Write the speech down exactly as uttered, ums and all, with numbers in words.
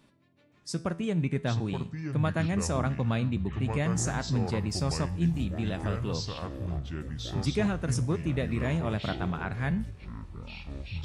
Seperti yang diketahui, Seperti yang kematangan diketahui, seorang pemain dibuktikan saat menjadi sosok inti di level klub. Jika hal tersebut tidak diraih oleh Pratama Arhan,